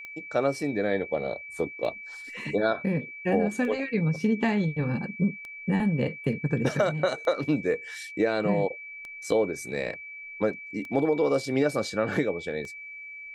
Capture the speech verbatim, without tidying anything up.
悲しんでないのかな。そっか。いや、うん、あの、それよりも知りたいのは、なんでっていうことでしょうね。なんで、いや、あの、うん、そうですね。まあ、もともと私、皆さん知らないかもしれないです。